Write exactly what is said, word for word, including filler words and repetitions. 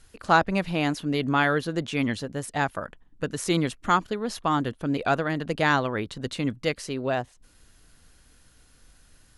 clapping of hands from the admirers of the juniors at this effort, but the seniors promptly responded from the other end of the gallery to the tune of Dixie with